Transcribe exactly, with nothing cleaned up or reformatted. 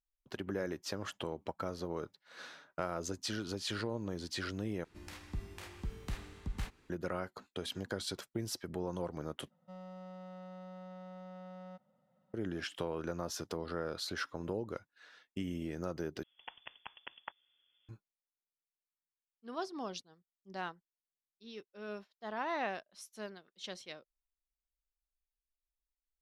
потребляли тем, что показывают а, затяж... затяженные, затяжные или драк. То есть, мне кажется, это в принципе было нормой, но тут говорили, что для нас это уже слишком долго, и надо это... Ну, возможно, да. И э, вторая сцена, сейчас я